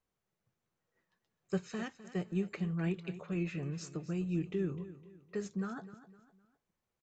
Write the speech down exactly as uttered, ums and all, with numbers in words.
The fact that you can write equations the way you do does not